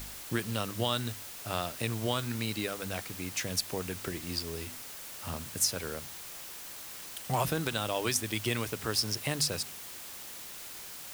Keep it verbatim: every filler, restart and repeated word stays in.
written on one uh, in one medium, and that could be transported pretty easily, um, et cetera. Often, but not always, they begin with a person's ancestry.